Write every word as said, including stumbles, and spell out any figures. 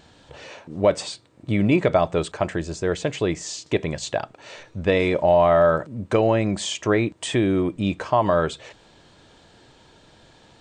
What's unique about those countries is they're essentially skipping a step. They are going straight to e-commerce.